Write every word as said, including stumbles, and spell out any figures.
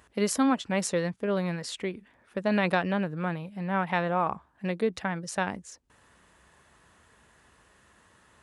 It is so much nicer than fiddling in the street, for then I got none of the money, and now I have it all, and a good time besides.